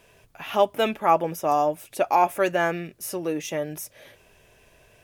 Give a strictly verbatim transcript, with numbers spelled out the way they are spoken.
help them problem solve, to offer them solutions,